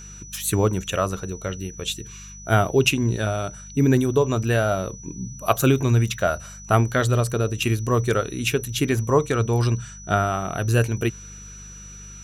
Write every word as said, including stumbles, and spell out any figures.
сегодня, вчера заходил каждый день почти. Очень именно неудобно для абсолютно новичка. Там каждый раз, когда ты через брокера, еще ты через брокера должен обязательно прийти.